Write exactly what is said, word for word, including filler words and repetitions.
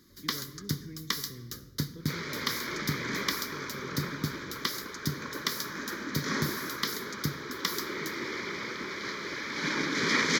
i guardi juny i setembre, tots els anys.